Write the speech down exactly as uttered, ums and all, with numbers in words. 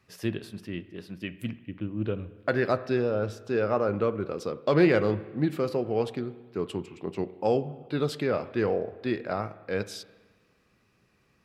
Så det, jeg, synes, det, jeg synes, det er vildt, vi er blevet uddannet. Ja, det er ret, det er, det er ret ejendommeligt, altså. Om ikke andet, mit første år på Roskilde, det var to tusind og to. Og det, der sker det år, det er, at